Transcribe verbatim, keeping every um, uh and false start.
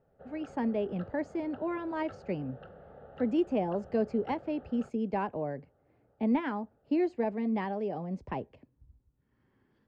every Sunday in person or on live stream. For details, go to F A P C dot org. And now, here's Reverend Natalie Owens Pike.